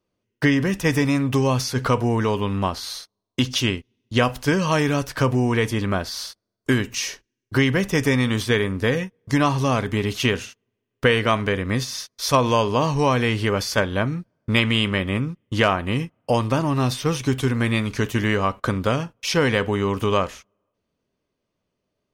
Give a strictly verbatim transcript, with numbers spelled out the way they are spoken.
Gıybet edenin duası kabul olunmaz. iki. Yaptığı hayrat kabul edilmez. üç. Gıybet edenin üzerinde günahlar birikir. Peygamberimiz sallallahu aleyhi ve sellem nemimenin yani ondan ona söz götürmenin kötülüğü hakkında şöyle buyurdular.